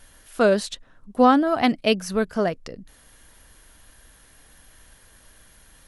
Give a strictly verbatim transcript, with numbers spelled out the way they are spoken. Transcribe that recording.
First, guano and eggs were collected.